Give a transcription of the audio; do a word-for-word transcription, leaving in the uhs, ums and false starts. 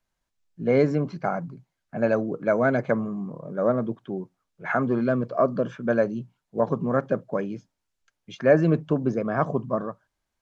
لازم تتعدل. انا لو لو انا كم لو انا دكتور الحمد لله متقدر في بلدي واخد مرتب كويس، مش لازم الطب زي ما هاخد بره.